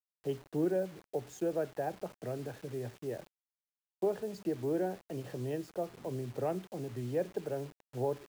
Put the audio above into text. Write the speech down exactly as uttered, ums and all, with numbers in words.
het boere op sowat dertig brande gereageer. Pogings deur boere in die gemeenskap om die brand onder beheer te bring word